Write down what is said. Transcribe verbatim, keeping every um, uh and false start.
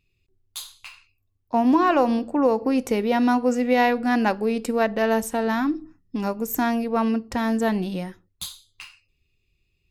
Omwalo omukulu okuyita ebyamaguzi bya Uganda guyitibwa Dar es Salaam nga gusangibwa mu Tanzania.